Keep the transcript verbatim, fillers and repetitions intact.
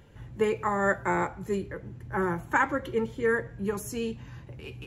They are, uh, the uh, fabric in here, you'll see,